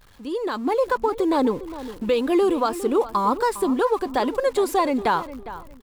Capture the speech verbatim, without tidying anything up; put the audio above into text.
ఇది నమ్మలేకపోతున్నాను! బెంగళూరు వాసులు ఆకాశంలో ఒక తలుపును చూశారంట!